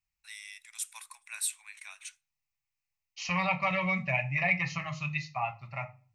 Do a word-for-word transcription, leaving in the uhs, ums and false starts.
di, di uno sport complesso come il calcio. Sono d'accordo con te, direi che sono soddisfatto. Tra